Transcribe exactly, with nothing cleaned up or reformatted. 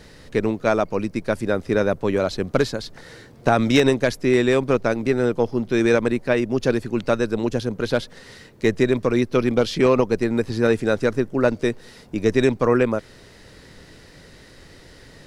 que nunca la política financiera de apoyo a las empresas. También en Castilla y León, pero también en el conjunto de Iberoamérica hay muchas dificultades de muchas empresas que tienen proyectos de inversión o que tienen necesidad de financiar circulante y que tienen problemas.